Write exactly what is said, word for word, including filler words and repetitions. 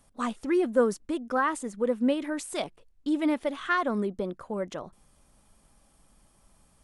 Why, three of those big glasses would have made her sick, even if it had only been cordial.